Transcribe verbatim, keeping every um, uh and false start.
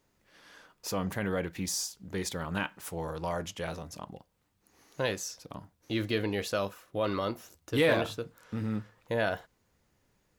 So I'm trying to write a piece based around that for a large jazz ensemble. Nice. So you've given yourself one month to yeah. finish the... Mm-hmm. Yeah.